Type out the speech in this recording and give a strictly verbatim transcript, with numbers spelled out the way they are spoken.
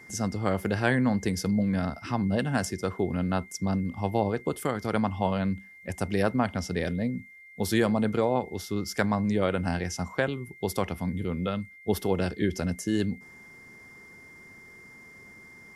Intressant att höra, för det här är någonting som många hamnar i den här situationen, att man har varit på ett företag där man har en etablerad marknadsavdelning och så gör man det bra och så ska man göra den här resan själv och starta från grunden och stå där utan ett team.